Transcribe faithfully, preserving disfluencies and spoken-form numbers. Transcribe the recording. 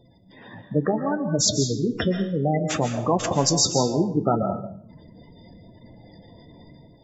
The government has been reclaiming land from golf courses for redevelopment.